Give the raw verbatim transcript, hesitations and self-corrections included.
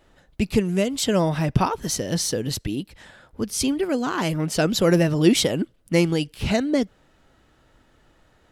The conventional hypothesis, so to speak, would seem to rely on some sort of evolution, namely chemi-